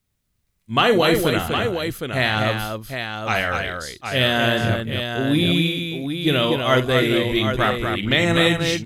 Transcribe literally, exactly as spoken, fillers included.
My wife, my wife and I, my wife and I have, have I R As, and, and, and we, we, you know, are they, are they being are properly they managed?